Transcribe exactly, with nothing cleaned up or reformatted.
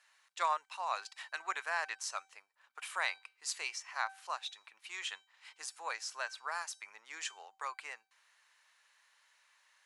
John paused and would have added something, but Frank, his face half flushed in confusion, his voice less rasping than usual, broke in.